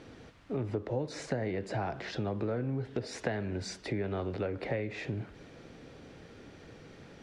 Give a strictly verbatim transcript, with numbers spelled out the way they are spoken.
The pods stay attached and are blown with the stems to another location.